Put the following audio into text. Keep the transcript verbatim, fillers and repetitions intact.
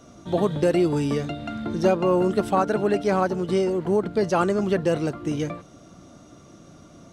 बहुत डरी हुई है। जब उनके फादर बोले कि हाँ मुझे रोड पे जाने में मुझे डर लगती है।